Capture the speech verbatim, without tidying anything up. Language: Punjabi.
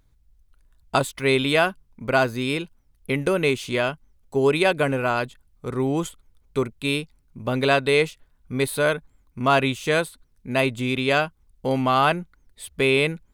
ਆਸਟ੍ਰੇਲੀਆ, ਬ੍ਰਾਜ਼ੀਲ, ਇੰਡੋਨੇਸ਼ੀਆ, ਕੋਰੀਆ ਗਣਰਾਜ, ਰੂਸ, ਤੁਰਕੀ, ਬੰਗਲਾਦੇਸ਼, ਮਿਸਰ, ਮਾਰੀਸ਼ਸ, ਨਾਈਜੀਰੀਆ, ਓਮਾਨ, ਸਪੇਨ